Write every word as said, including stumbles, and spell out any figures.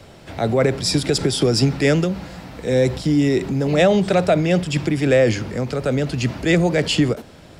Agora é preciso que as pessoas entendam é, que não é um tratamento de privilégio, é um tratamento de prerrogativa.